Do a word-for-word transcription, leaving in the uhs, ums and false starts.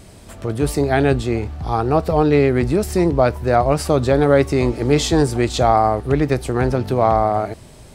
Producing energy are not only reducing, but they are also generating emissions which are really detrimental to our